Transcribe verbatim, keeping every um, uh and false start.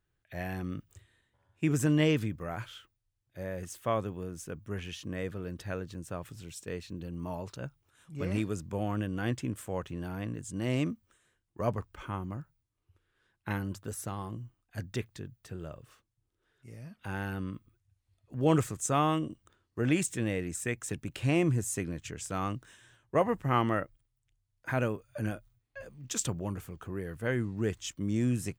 Um, he was a Navy brat. Uh, his father was a British naval intelligence officer stationed in Malta. Yeah. When he was born in nineteen forty-nine, his name, Robert Palmer, and the song, Addicted to Love. Yeah. Um, wonderful song, released in eighty-six. It became his signature song. Robert Palmer had a, an, a just a wonderful career, very rich music